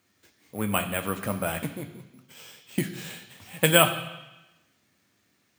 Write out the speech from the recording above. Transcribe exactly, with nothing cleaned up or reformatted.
We might never have come back. you, and now,